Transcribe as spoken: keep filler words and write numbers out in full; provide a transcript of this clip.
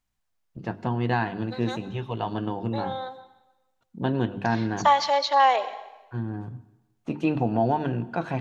จับต้องไม่ได้มันคืออือฮึสิ่งที่คนเรามโนขึ้นอืมามมันเหมือนกันนะใช่ใช่ใช่อ่าจริงๆผมมองว่ามันก็คล้าย